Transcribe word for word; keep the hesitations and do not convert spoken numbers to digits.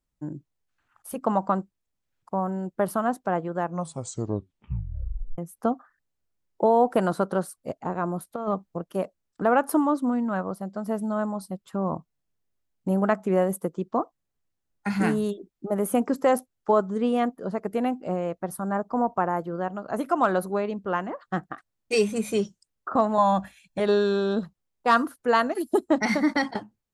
sí, como con, con personas para ayudarnos a hacer esto, o que nosotros eh, hagamos todo, porque la verdad somos muy nuevos, entonces no hemos hecho ninguna actividad de este tipo. Ajá. Y me decían que ustedes podrían, o sea, que tienen eh, personal como para ayudarnos, así como los wedding planner, Sí, sí, sí. como el camp planner,